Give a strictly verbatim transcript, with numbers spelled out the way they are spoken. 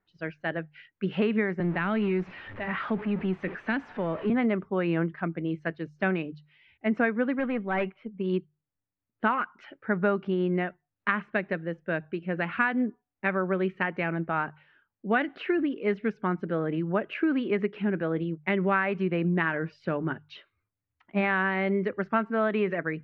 which is our set of behaviors and values that help you be successful in an employee-owned company such as StoneAge. And so I really, really liked the thought-provoking aspect of this book because I hadn't ever really sat down and thought, what truly is responsibility? What truly is accountability? And why do they matter so much? And responsibility is everything.